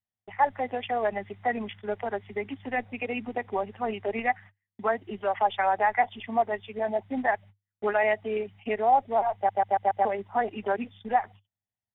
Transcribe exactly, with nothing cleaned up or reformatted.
حل پیدا شود و نزدیکتر مشکلات ها رسیدگی صورت بگیره بوده که واحدهای اداری را باید اضافه شود. اگر شما در جریان هستین در ولایت هرات و واحدهای اداری صورت